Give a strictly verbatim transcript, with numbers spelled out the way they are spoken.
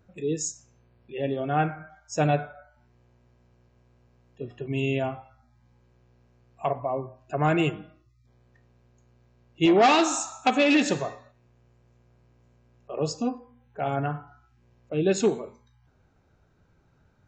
جريس اللي هي اليونان سنة ثلاثمئة وأربعة وثمانين. He was a philosopher. أرسطو كان فيلسوفا.